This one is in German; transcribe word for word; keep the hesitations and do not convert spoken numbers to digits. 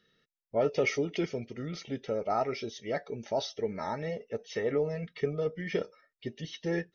Walter Schulte von Brühls literarisches Werk umfasst Romane, Erzählungen, Kinderbücher, Gedichte